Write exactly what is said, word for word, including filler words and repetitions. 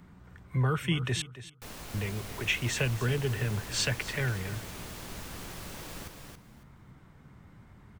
Murphy disputed, which he said branded him sectarian.